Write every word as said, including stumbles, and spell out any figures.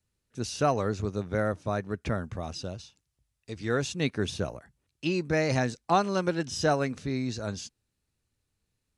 the sellers with a verified return process. If you're a sneaker seller, eBay has unlimited selling fees on